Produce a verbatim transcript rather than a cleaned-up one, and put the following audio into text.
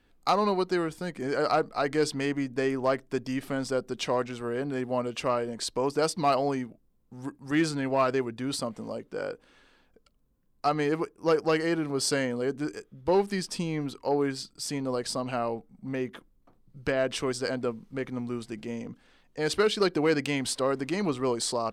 I don't know what they were thinking. I, I guess maybe they liked the defense that the Chargers were in. They wanted to try and expose. That's my only r- reasoning why they would do something like that. I mean, it, like like Aiden was saying, like the, both these teams always seem to like somehow make bad choices that end up making them lose the game. And especially like the way the game started, the game was really sloppy.